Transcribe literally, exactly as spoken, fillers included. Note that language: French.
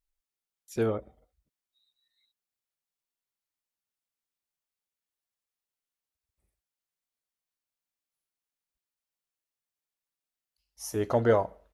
C'est vrai. C'est Canberra.